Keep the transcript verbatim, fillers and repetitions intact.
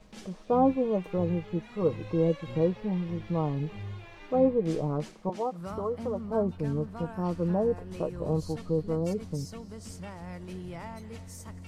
Disguising as well as he could the agitation of his mind, Waverley asked for what joyful occasion was her father made such ample preparation.